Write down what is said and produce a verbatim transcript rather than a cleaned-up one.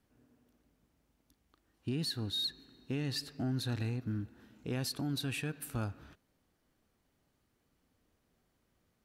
Jesus, er ist unser Leben, er ist unser Schöpfer.